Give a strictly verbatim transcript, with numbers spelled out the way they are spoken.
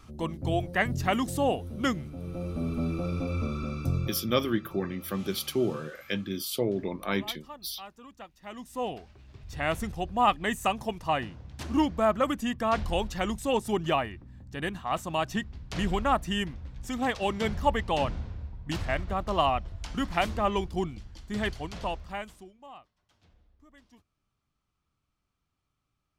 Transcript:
กลโกงแก๊งแชร์ลูกโซ่หนึ่ง is another recording from this tour and is sold on iTunes อาจจะรู้จักแชร์ลูกโซ่แชร์ซึ่งพบมากในสังคมไทยรูปแบบและวิธีการของแชร์ลูกโซ่ส่วนใหญ่จะเน้นหาสมาชิกมีหัวหน้าทีมซึ่งให้โอนเงินเข้าไปก่อนมีแผนการตลาดหรือแผนการลงทุนที่ให้ผลตอบแทนสูงมากเพื่อเป็นจุด